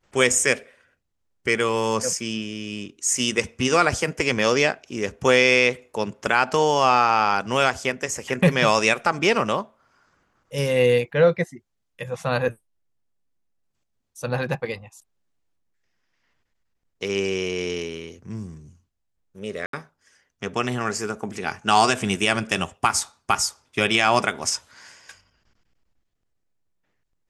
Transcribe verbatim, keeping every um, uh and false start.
puede ser. Pero Pero, si, si despido a la gente que me odia y después contrato a nueva gente, ¿esa gente me va a odiar también o no? eh, creo que sí. Esas son las, son las letras pequeñas. Eh, mm, mira, me pones en una situación complicada. No, definitivamente no. Paso, paso. Yo haría otra cosa.